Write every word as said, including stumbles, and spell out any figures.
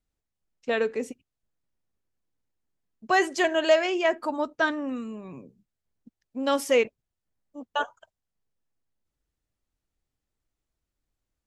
Claro que sí. Pues yo no le veía como tan, no sé, tan-